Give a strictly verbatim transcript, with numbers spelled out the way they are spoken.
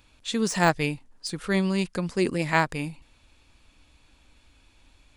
She was happy, supremely, completely happy.